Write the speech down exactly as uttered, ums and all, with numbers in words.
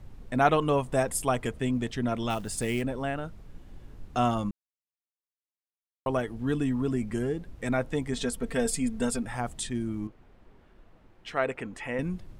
And I don't know if that's like a thing that you're not allowed to say in Atlanta. Um, are like really, really good. And I think it's just because he doesn't have to try to contend.